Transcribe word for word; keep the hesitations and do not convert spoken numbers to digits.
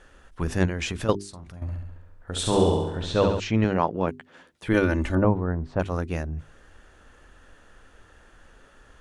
Within her she felt something. Her soul, herself, she knew not what, thrilled and turned over and settled again.